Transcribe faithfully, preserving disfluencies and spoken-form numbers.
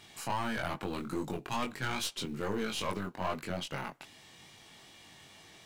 Spotify, Apple and Google Podcasts, and various other podcast apps.